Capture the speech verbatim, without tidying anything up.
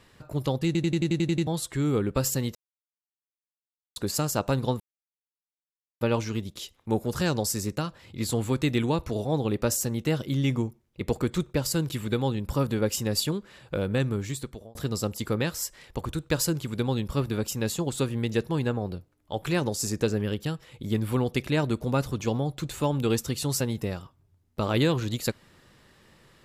contenté de pense que le pass sanitaire, parce que ça, ça n'a pas une grande valeur juridique. Mais au contraire, dans ces États, ils ont voté des lois pour rendre les passes sanitaires illégaux. Et pour que toute personne qui vous demande une preuve de vaccination, euh, même juste pour rentrer dans un petit commerce, pour que toute personne qui vous demande une preuve de vaccination reçoive immédiatement une amende. En clair, dans ces États américains, il y a une volonté claire de combattre durement toute forme de restriction sanitaire. Par ailleurs, je dis que ça